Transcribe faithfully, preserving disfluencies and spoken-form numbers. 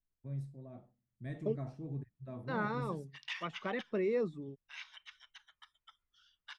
Banho escolar. Mete um cachorro dentro da van, é Não, desses. eu acho que o cara é preso.